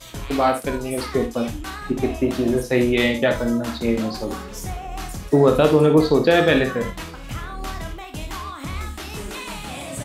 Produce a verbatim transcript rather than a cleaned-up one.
बात करनी है उसके ऊपर कि कितनी चीजें सही है, क्या करना चाहिए वो सब। तू बता, तूने कुछ सोचा है पहले से?